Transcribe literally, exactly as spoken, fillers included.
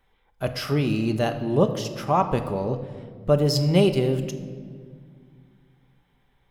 A tree that looks tropical but is native to